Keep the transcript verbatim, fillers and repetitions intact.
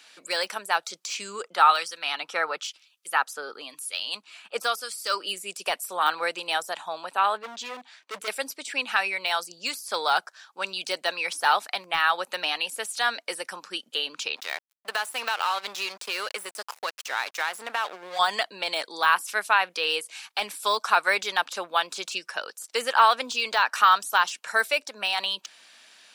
It really comes out to two dollars a manicure, which is absolutely insane. It's also so easy to get salon-worthy nails at home with Olive and June. The difference between how your nails used to look when you did them yourself and now with the Mani system is a complete game changer. The best thing about Olive and June, too, is it's a quick dry. Dries in about one minute, lasts for five days, and full coverage in up to one to two coats. Visit olive and june dot com slash perfect mani